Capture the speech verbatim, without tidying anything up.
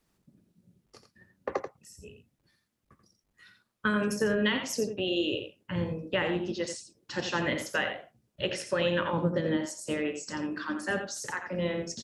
Let's see. Um, so the next would be, and yeah, you could just touch on this, but explain all of the necessary STEM concepts, acronyms,